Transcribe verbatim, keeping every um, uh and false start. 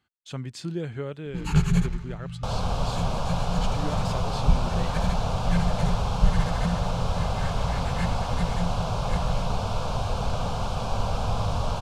som vi tidligere hørte Peter Viggo Jacobsen styre Assad-regimet i dag.